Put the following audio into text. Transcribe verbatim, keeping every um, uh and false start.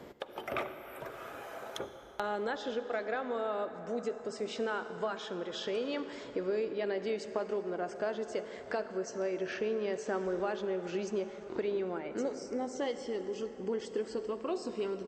А наша же программа будет посвящена вашим решениям, и вы, я надеюсь, подробно расскажете, как вы свои решения, самые важные в жизни, принимаете. Ну, на сайте уже больше трехсот вопросов, я вот